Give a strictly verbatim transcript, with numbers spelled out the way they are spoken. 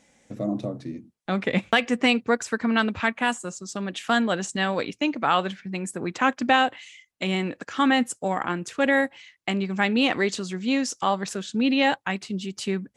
if I don't talk to you. Okay. I'd like to thank Brooks for coming on the podcast. This was so much fun. Let us know what you think about all the different things that we talked about in the comments or on Twitter. And you can find me at Rachel's Reviews, all of our social media, iTunes, YouTube,